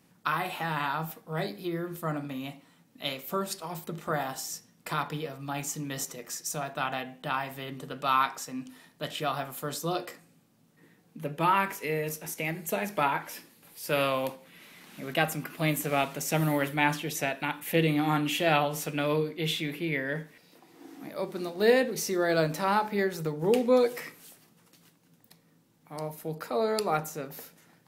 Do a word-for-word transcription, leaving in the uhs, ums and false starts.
I have right here in front of me a first off the press copy of Mice and Mystics, so I thought I'd dive into the box and let y'all have a first look. The box is a standard size box, so we got some complaints about the Summoner Wars Master Set not fitting on shelves, so no issue here. We open the lid, we see right on top, here's the rule book. All full color, lots of